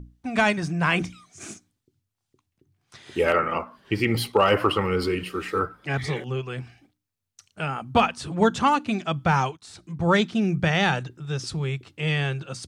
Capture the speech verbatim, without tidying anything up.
guy in his nineties. Yeah, I don't know. He seems spry for someone his age for sure. Absolutely. Uh, but we're talking about Breaking Bad this week, and a